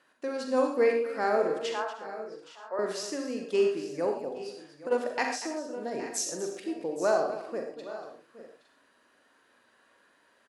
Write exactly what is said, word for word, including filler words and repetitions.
There was no great crowd of chaplains, or of silly gaping yokels, but of excellent knights and the people well equipped.